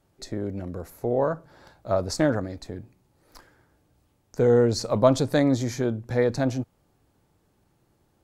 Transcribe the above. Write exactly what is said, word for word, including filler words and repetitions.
Etude number four, uh, the snare drum etude. There's a bunch of things you should pay attention to.